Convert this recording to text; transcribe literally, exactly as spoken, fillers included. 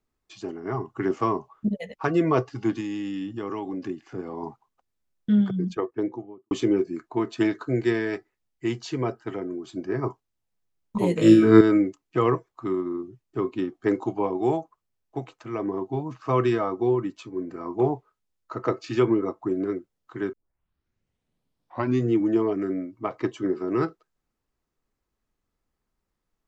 잖아요. 그래서 네네. 한인마트들이 여러 군데 있어요. 그 음, 저 밴쿠버 도심에도 있고 제일 큰 게 H마트라는 곳인데요. 네네. 거기는 여러 그 여기 밴쿠버하고 코키틀람하고 서리하고 리치몬드하고 각각 지점을 갖고 있는 그래 한인이 운영하는 마켓 중에서는